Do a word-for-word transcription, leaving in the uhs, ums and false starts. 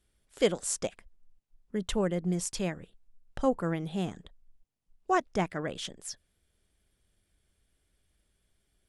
"Fiddlestick," retorted Miss Terry, poker in hand. "What decorations?"